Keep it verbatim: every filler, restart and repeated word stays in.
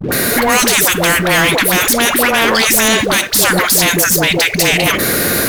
The world has a third-pairing defense man for that reason, but circumstances may dictate him